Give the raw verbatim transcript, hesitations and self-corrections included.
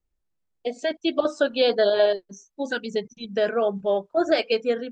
E se ti posso chiedere, scusami se ti interrompo, cos'è che ti è